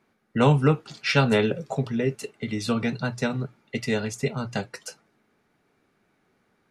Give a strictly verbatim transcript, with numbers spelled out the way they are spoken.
L'enveloppe charnelle complète et les organes internes étaient restés intacts.